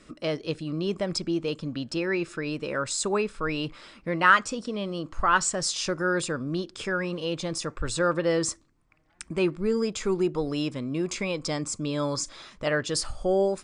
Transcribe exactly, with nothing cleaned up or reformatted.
If you need them to be, they can be dairy-free. They are soy-free. You're not taking any processed sugars or meat curing agents or preservatives. They really, truly believe in nutrient-dense meals that are just whole